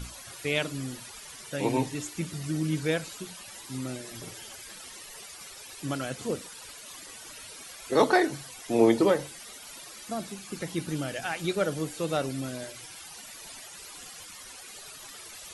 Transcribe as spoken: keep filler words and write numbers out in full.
Verne, tens uhum. esse tipo de universo, mas, mas não é terror. Ok, muito bem. Pronto, fica aqui a primeira. Ah, e agora vou só dar uma